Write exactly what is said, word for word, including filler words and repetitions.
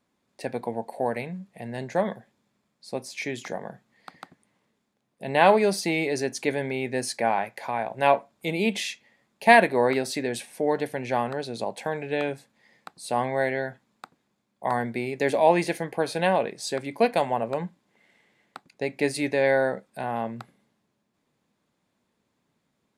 typical recording, and then drummer. So let's choose drummer. And now what you'll see is it's given me this guy, Kyle. Now, in each category, you'll see there's four different genres. There's alternative, songwriter, R and B. There's all these different personalities. So if you click on one of them, that gives you their um,